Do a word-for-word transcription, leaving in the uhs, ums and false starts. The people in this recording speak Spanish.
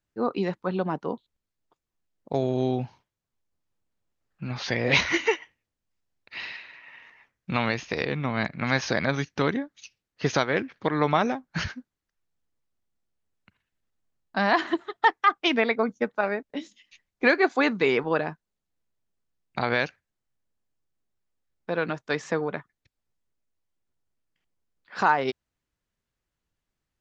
y después lo mató. O no sé, no me sé, no me, no me suena su historia. Jezabel, por lo mala. Ah, y no le cogí esta vez. Creo que fue Débora, A ver, pero no estoy segura. Jai.